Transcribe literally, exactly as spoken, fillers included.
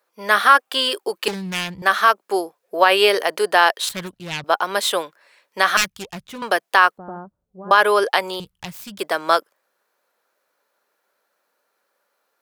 ꯅꯍꯥꯛꯀꯤ ꯎꯀꯤꯜꯅ ꯅꯍꯥꯛꯄꯨ ꯋꯥꯌꯦꯜ ꯑꯗꯨꯗ ꯁꯔꯨꯛ ꯌꯥꯕ ꯑꯃꯁꯨꯡ ꯅꯍꯥꯛꯀꯤ ꯑꯆꯨꯝꯕ ꯇꯥꯛꯄ ꯋꯥꯔꯣꯜ ꯑꯅꯤ ꯑꯁꯤꯒꯤꯗꯃꯛ